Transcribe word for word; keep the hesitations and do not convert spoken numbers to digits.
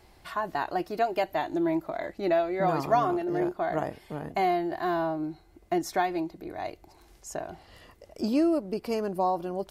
had that. Like, you don't get that in the Marine Corps. You know, you're no, always wrong no, in the Marine yeah, Corps. Right, right. And, um, and striving to be right. So you became involved, and we'll